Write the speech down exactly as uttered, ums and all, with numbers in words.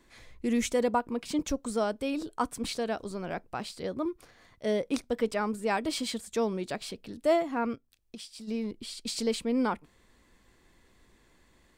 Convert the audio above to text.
Yürüyüşlere bakmak için çok uzağa değil, altmışlara uzanarak başlayalım. Ee, ilk bakacağımız yerde şaşırtıcı olmayacak şekilde hem işçiliği, iş, işçileşmenin art